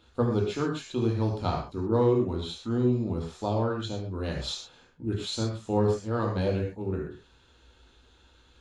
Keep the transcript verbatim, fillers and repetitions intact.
From the church to the hilltop, the road was strewn with flowers and grass, which sent forth aromatic odors.